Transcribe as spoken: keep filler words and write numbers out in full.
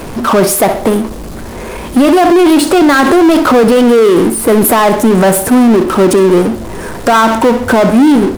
खोज सकते। यदि अपने रिश्ते नातों में खोजेंगे, संसार की वस्तुओं में खोजेंगे, तो आपको कभी